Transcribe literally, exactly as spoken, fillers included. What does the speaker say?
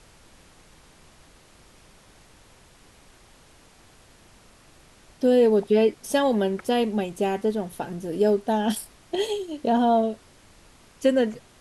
对，我觉得像我们在美家这种房子又大，然后真的。